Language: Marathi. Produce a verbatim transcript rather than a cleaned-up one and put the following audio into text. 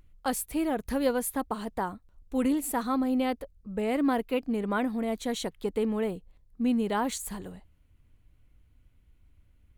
अस्थिर अर्थव्यवस्था पाहता पुढील सहा महिन्यांत बेअर मार्केट निर्माण होण्याच्या शक्यतेमुळे मी निराश झालोय.